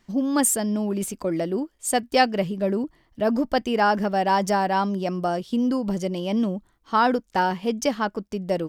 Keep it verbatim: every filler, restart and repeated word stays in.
ಹುಮ್ಮಸ್ಸನ್ನು ಉಳಿಸಿಕೊಳ್ಳಲು, ಸತ್ಯಾಗ್ರಹಿಗಳು ರಘುಪತಿ ರಾಘವ ರಾಜಾರಾಮ್ ಎಂಬ ಹಿಂದೂ ಭಜನೆಯನ್ನು ಹಾಡುತ್ತಾ ಹೆಜ್ಜೆ ಹಾಕುತ್ತಿದ್ದರು.